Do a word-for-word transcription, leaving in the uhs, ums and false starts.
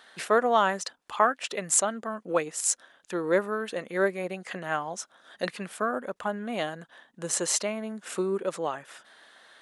He fertilized parched and sunburnt wastes through rivers and irrigating canals, and conferred upon man the sustaining food of life.